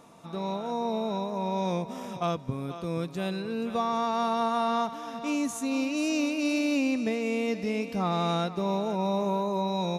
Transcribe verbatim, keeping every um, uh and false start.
दो अब तो जलवा इसी में दिखा दो।